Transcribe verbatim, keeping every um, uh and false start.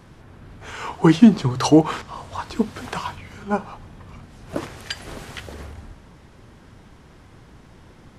我一扭头，我就被打晕了。